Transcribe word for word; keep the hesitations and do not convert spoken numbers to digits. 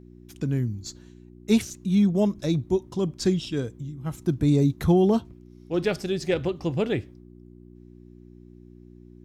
afternoons. If you want a book club t-shirt, you have to be a caller. What do you have to do to get a book club hoodie?